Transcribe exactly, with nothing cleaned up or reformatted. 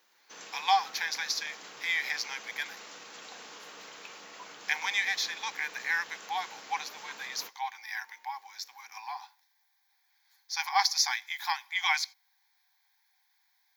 Allah translates to he who has no beginning. And when you actually look at the Arabic Bible, what is the word they use for God in the Arabic Bible? Is the word Allah. So for us to say, you can't, you guys